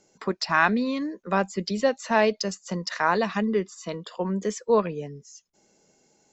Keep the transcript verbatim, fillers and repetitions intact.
Mesopotamien war zu dieser Zeit das zentrale Handelszentrum des Orients.